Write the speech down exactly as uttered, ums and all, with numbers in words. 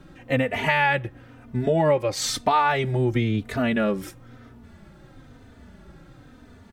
and it had more of a spy movie kind of